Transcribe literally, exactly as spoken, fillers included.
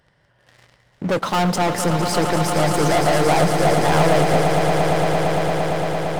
the context and the circumstances of our life right now, like